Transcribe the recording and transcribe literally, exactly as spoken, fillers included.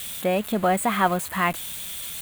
که باعث حواس پرت